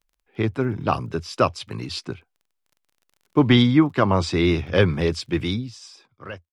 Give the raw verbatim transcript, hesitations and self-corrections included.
heter landets statsminister. På bio kan man se ömhetsbevis, rätt